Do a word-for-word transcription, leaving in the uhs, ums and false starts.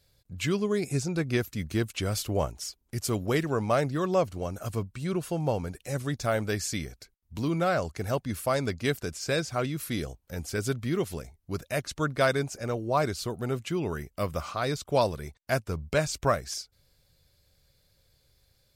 Jewelry isn't a gift you give just once. It's a way to remind your loved one of a beautiful moment every time they see it. Blue Nile can help you find the gift that says how you feel and says it beautifully, with expert guidance and a wide assortment of jewelry of the highest quality at the best price.